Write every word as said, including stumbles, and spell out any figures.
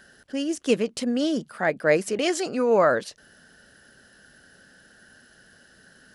"Please give it to me," cried Grace. "It isn't yours."